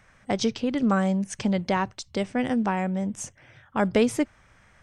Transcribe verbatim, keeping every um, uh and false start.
Educated minds can adapt different environments are basic